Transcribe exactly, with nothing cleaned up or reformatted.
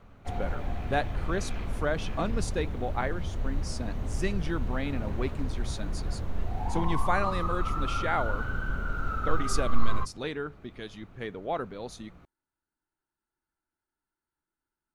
It's better. That crisp, fresh, unmistakable Irish Spring scent zings your brain and awakens your senses. So when you finally emerge from the shower, thirty-seven minutes later, because you pay the water bill, so you